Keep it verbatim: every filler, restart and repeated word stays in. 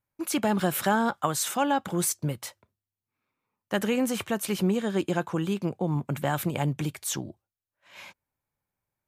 singt sie beim Refrain aus voller Brust mit. Da drehen sich plötzlich mehrere ihrer Kollegen um und werfen ihr einen Blick zu.